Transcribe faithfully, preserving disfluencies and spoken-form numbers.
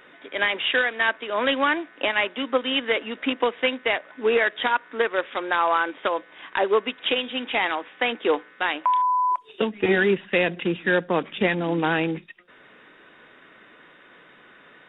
and I'm sure I'm not the only one, and I do believe that you people think that we are chopped liver from now on, so I will be changing channels. Thank you. Bye. So very sad to hear about Channel nine.